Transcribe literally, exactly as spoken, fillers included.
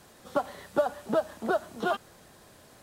B, b, b, b, b.